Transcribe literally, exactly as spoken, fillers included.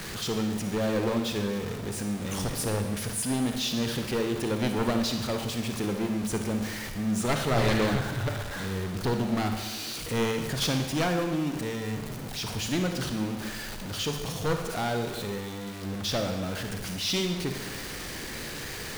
לחשוב על נתיבי איילון שבעצם מפצלים את שני חלקי העיר תל אביב, רוב האנשים בכלל חושבים שתל אביב נמצאת גם ממזרח לאיילון, בתור דוגמה. כך שהנטייה היום היא, כשחושבים על תכנון, לחשוב פחות על, למשל, על מערכת הכבישים,